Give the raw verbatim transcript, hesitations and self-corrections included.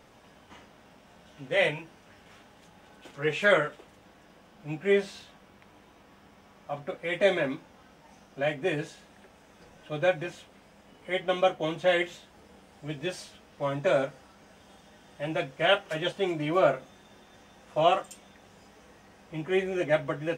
then pressure increase up to eight millimeters like this, so that this eight number coincides with this pointer, and the gap adjusting lever for increasing the gap between the